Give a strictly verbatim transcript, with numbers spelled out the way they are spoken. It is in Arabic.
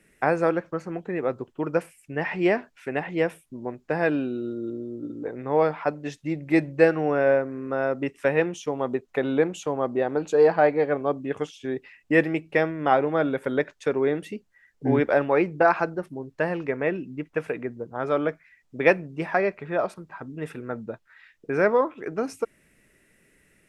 عايز اقول لك مثلا ممكن يبقى الدكتور ده في ناحية في ناحية في منتهى ال... ان هو حد شديد جدا وما بيتفهمش وما بيتكلمش وما بيعملش اي حاجة غير ان هو بيخش يرمي الكام معلومة اللي في الليكتشر ويمشي. مم. ويبقى المعيد بقى حد في منتهى الجمال، دي بتفرق جدا. عايز اقول لك بجد دي حاجة كفيلة اصلا تحببني في المادة. زي ما بقول ده